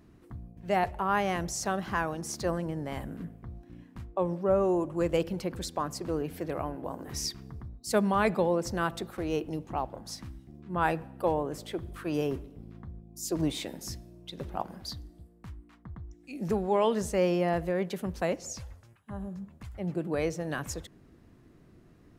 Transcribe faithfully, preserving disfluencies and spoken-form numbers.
that I am somehow instilling in them a road where they can take responsibility for their own wellness. So my goal is not to create new problems. My goal is to create solutions to the problems. The world is a uh, very different place, um, in good ways and not such.